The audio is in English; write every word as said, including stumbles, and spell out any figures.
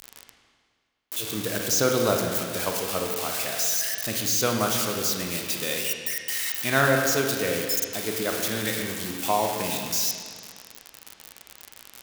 Welcome to episode eleven of the Helpful Huddle podcast. Thank you so much for listening in today. In our episode today, I get the opportunity to interview Paul Baines.